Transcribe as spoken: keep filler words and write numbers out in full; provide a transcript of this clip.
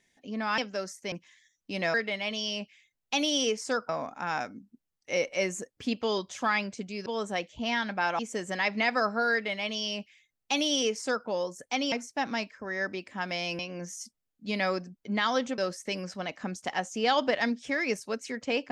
you know, I have those things, you know, in any, any circle, um, is people trying to do as well as I can about all pieces. And I've never heard in any, any circles, any, I've spent my career becoming, you know, knowledge of those things when it comes to S E L, but I'm curious, what's your take